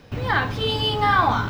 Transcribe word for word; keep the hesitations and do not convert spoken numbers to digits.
เนี่ยพี่งี่เง่าอ่ะ